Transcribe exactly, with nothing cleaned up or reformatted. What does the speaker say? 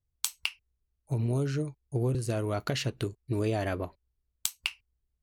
Omwojo ow'oruzaarwa rwakashatu niwe yarabaho.